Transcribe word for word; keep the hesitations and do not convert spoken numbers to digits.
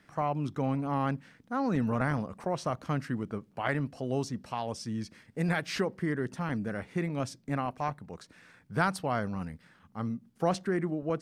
problems going on, not only in Rhode Island, across our country with the Biden-Pelosi policies in that short period of time that are hitting us in our pocketbooks. That's why I'm running. I'm frustrated with what's